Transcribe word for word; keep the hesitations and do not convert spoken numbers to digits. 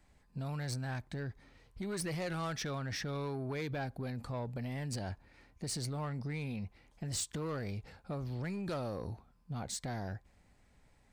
known as an actor. He was the head honcho on a show way back when called Bonanza. This is Lorne Greene and the story of Ringo, not Starr.